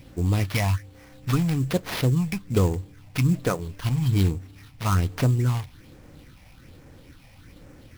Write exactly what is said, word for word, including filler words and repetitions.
của Maya với nhân cách sống đức độ, kính trọng thánh hiền và chăm lo.